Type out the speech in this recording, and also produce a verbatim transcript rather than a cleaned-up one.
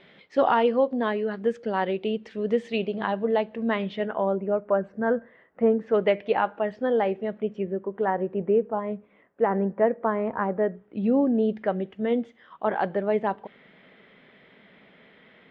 So I hope now you have this clarity through this reading. I would like to mention all your personal things so that कि आप personal life में अपनी चीज़ों को clarity दे पाएँ, planning कर पाएँ. Either you need commitments or otherwise आपको